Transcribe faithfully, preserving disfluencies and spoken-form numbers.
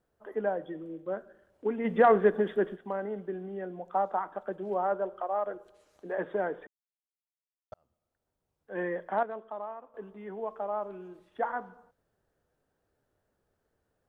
إلى جنوبه، واللي جاوزت نسبة ثمانين بالمئة المقاطعة. أعتقد هو هذا القرار الأساسي. هذا القرار اللي هو قرار الشعب